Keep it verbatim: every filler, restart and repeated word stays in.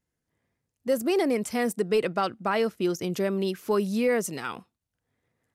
There's been an intense debate about biofuels in Germany for years now.